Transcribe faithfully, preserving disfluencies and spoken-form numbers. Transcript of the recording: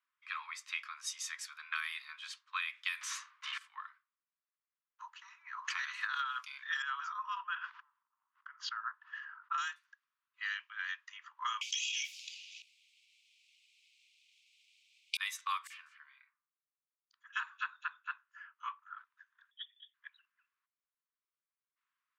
You can always take on c six with a knight and just play against d four. Okay, okay. Uh, yeah, I was a little bit concerned. Uh, yeah, but d four. Um, nice option for me.